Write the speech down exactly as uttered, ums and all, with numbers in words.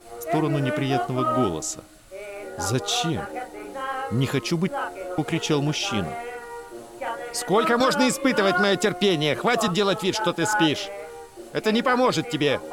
в сторону неприятного голоса. «Зачем? Не хочу быть...» — укричал мужчина. «Сколько можно испытывать мое терпение? Хватит делать вид, что ты спишь. Это не поможет тебе.